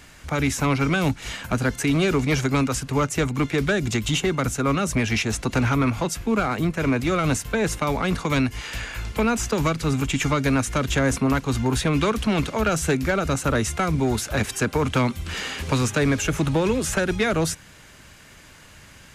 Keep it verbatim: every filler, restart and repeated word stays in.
Paris Saint-Germain. Atrakcyjnie również wygląda sytuacja w grupie B, gdzie dzisiaj Barcelona zmierzy się z Tottenhamem Hotspur, a Inter Mediolan z P S V Eindhoven. Ponadto warto zwrócić uwagę na starcia A S Monaco z Borussią Dortmund oraz Galatasaray Stambuł z F C Porto. Pozostajemy przy futbolu. Serbia, Rosja.